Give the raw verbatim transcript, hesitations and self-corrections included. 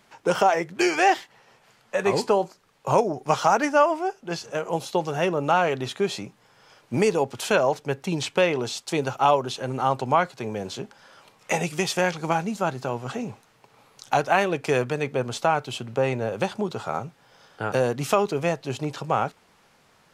Dan ga ik nu weg. En ik oh. stond... Oh, waar gaat dit over? Dus er ontstond een hele nare discussie. Midden op het veld met tien spelers, twintig ouders en een aantal marketingmensen. En ik wist werkelijk waar niet waar dit over ging. Uiteindelijk uh, ben ik met mijn staart tussen de benen weg moeten gaan. Ja. Uh, die foto werd dus niet gemaakt.